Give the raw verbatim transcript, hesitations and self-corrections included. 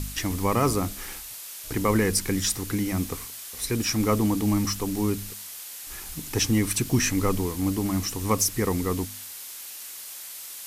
чем в два раза прибавляется количество клиентов. В следующем году мы думаем, что будет, точнее в текущем году, мы думаем, что в двадцать первом году